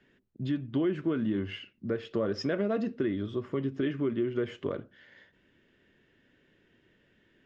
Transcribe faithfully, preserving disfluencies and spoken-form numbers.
de dois goleiros da história. Assim, na verdade, três. Eu sou fã de três goleiros da história.